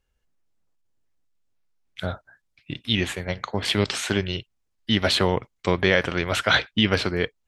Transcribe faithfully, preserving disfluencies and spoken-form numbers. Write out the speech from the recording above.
あ、いいいですね。なんかこう仕事するにいい場所と出会えたと言いますか、いい場所で。